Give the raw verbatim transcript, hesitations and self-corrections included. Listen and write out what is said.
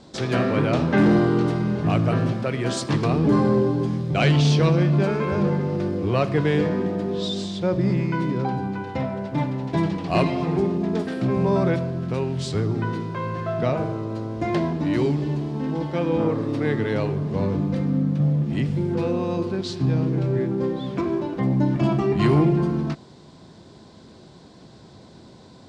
Ensenyar a ballar, a cantar i a estimar, d'això ella era la que més sabia. Amb una floreta al seu cap i un mocador negre al coll i faldes llargues i un